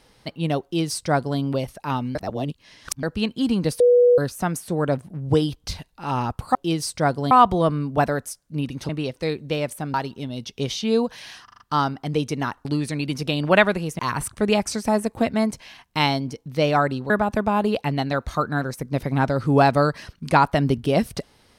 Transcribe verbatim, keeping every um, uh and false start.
you know, is struggling with um, that one therapy and eating disorder or some sort of weight uh, pro- is struggling problem, whether it's needing to maybe if they they have some body image issue um, and they did not lose or needed to gain, whatever the case, ask for the exercise equipment and they already worry about their body and then their partner, their significant other, whoever got them the gift